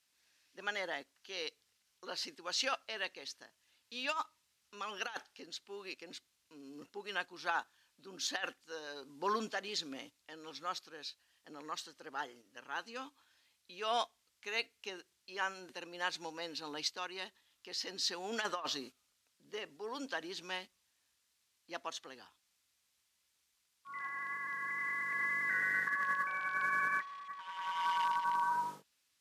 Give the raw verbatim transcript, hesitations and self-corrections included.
De manera que la situació era aquesta. I jo, malgrat que ens pugui, que ens puguin acusar d'un cert voluntarisme en els nostres, en el nostre treball de ràdio, jo crec que hi ha determinats moments en la història que sense una dosi de voluntarisme ja pots plegar.